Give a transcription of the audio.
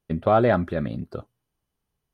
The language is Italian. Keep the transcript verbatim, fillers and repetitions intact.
eventuale ampliamento.